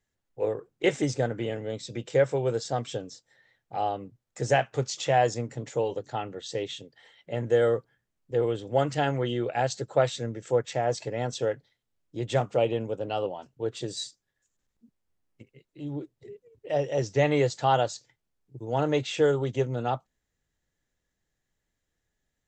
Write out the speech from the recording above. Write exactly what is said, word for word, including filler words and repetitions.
or if he's going to be interviewing. So be careful with assumptions, um, because that puts Chaz in control of the conversation. And there, there was one time where you asked a question and before Chaz could answer it, you jumped right in with another one, which is, as Denny has taught us, we want to make sure we give them an up